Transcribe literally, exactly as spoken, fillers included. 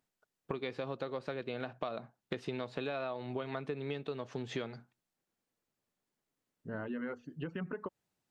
Porque esa es otra cosa que tiene la espada, que si no se le da un buen mantenimiento no funciona. Ya, ya veo. Yo siempre